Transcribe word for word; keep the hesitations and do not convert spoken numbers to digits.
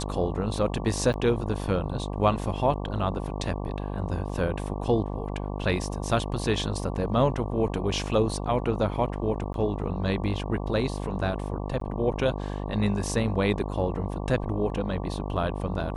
cauldrons are to be set over the furnace, one for hot, another for tepid, and the third for cold water, placed in such positions that the amount of water which flows out of the hot water cauldron may be replaced from that for tepid water, and in the same way the cauldron for tepid water may be supplied from that